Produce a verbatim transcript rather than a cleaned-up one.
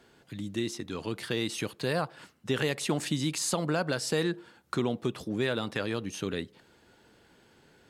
L'idée, c'est de recréer sur Terre des réactions physiques semblables à celles que l'on peut trouver à l'intérieur du Soleil.